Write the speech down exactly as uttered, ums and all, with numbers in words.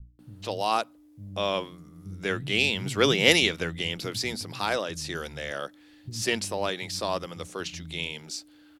a lot of their games, really any of their games. I've seen some highlights here and there since the Lightning saw them in the first two games